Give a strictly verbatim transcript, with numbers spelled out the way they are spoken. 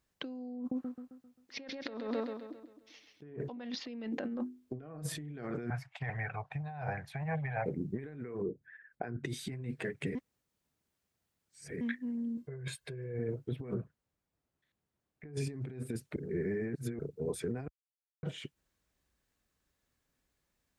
tú, ¿cierto? Sí. ¿O me lo estoy inventando? No, sí, la verdad es que mi rutina del sueño, mira, mira lo antihigiénica que sí. Uh-huh. Este, pues bueno, casi siempre es después de o cenar.